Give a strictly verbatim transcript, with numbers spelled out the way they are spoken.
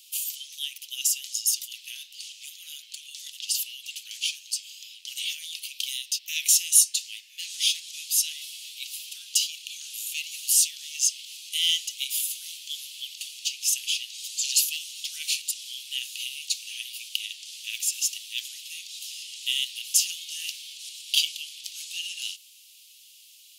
full-length lessons and stuff like that, you'll want to go over and just follow the directions on how you can get access to my membership website, a thirteen-part video series, and a free one-on-one coaching session. So just follow the directions on that page on how you can get access to everything. And until then, keep on ripping it up.